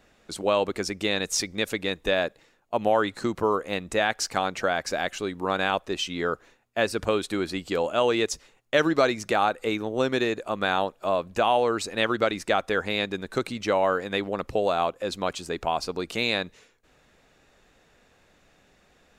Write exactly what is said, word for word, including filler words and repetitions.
as well, because, again, it's significant that Amari Cooper and Dak's contracts actually run out this year as opposed to Ezekiel Elliott's. Everybody's got a limited amount of dollars, and everybody's got their hand in the cookie jar, and they want to pull out as much as they possibly can.